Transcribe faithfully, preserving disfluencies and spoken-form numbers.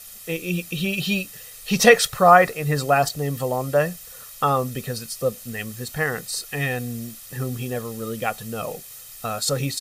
he he he, he takes pride in his last name Valonde, um, because it's the name of his parents, and whom he never really got to know. Uh, so he's